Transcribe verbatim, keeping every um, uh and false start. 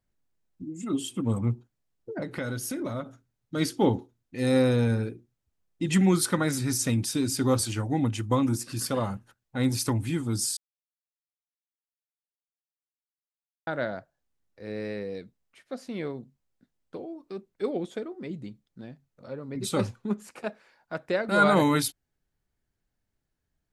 Justo, mano. É, cara, sei lá. Mas, pô, é... e de música mais recente, você gosta de alguma? De bandas que, sei lá, ainda estão vivas? Cara, é, tipo assim, eu, tô, eu, eu ouço Iron Maiden, né? O Iron Maiden faz Só. música até Ah, agora. não, mas